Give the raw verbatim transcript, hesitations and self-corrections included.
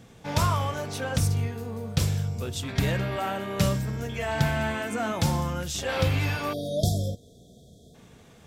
Trust you, but you get a lot of love from the guys. I wanna show you.